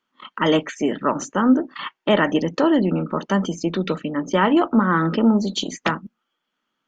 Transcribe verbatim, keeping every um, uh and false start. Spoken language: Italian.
Alexis Rostand era direttore di un importante istituto finanziario ma anche musicista.